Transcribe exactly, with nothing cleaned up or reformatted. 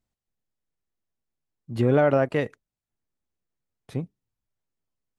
Yo la verdad que, sí.